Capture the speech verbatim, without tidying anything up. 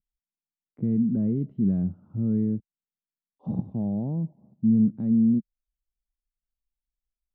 Cái đấy thì là hơi khó, nhưng anh